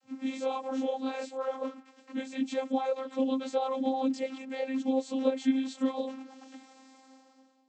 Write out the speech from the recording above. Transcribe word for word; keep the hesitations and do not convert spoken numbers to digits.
These offers won't last forever. Visit Jeff Wyler Columbus Automall and take advantage while selection is strong.